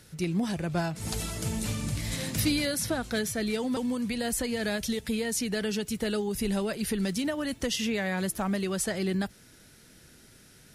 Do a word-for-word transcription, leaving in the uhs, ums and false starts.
دي المهربة. في صفاقس اليوم يوم بلا سيارات لقياس درجة تلوث الهواء في المدينة وللتشجيع على استعمال وسائل النقل